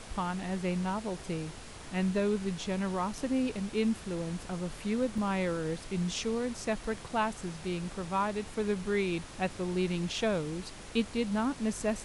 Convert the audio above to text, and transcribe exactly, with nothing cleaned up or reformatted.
upon as a novelty, and though the generosity and influence of a few admirers ensured separate classes being provided for the breed at the leading shows, it did not necessitate